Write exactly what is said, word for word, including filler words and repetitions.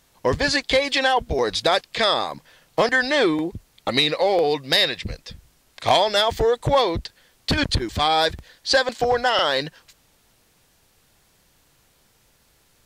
or visit Cajun Outboards dot com under new, I mean old, management. Call now for a quote, two two five, seven four nine,